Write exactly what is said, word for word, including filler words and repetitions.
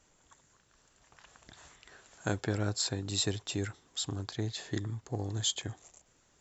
операция дезертир смотреть фильм полностью